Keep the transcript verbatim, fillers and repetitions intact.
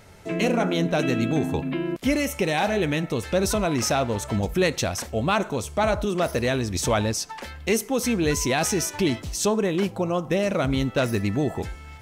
Herramientas de dibujo. ¿Quieres crear elementos personalizados como flechas o marcos para tus materiales visuales? Es posible si haces clic sobre el icono de herramientas de dibujo.